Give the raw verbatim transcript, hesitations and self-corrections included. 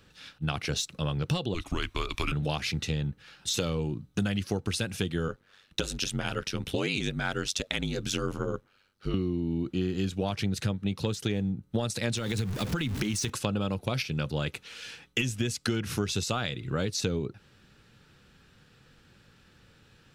not just among the public, right, but, but in Washington. So the ninety-four percent figure doesn't just matter to employees. It matters to any observer who is watching this company closely and wants to answer, I guess, a, a pretty basic fundamental question of like, is this good for society, right? So